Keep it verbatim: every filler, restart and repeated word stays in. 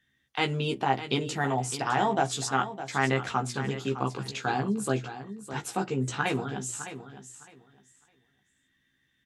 and meet that internal style that's just not trying to constantly keep up with trends, like that's fucking timeless.